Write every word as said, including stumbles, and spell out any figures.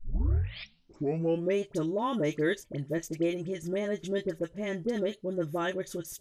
Cuomo made to lawmakers investigating his management of the pandemic when the virus was